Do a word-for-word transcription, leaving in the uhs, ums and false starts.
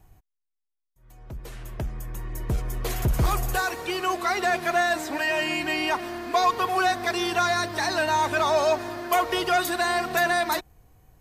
ਨੂੰ ਕਹਿੰਦੇ ਕਦੇ ਸੁਣਿਆ ਹੀ ਨਹੀਂ ਬਹੁਤ ਮੂਲੇ ਕਰੀ ਰਾਇਆ ਚੱਲਣਾ ਫਿਰੋ ਬੌਡੀ ਜੋਸ਼ ਦੇਣ ਤੇਰੇ